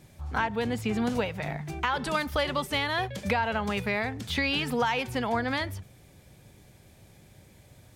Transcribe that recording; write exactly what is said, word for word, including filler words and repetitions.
I'd win the season with Wayfair. Outdoor inflatable Santa? Got it on Wayfair. Trees, lights, and ornaments?